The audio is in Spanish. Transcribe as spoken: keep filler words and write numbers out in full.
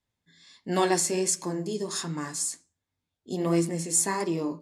No las he escondido jamás y no es necesario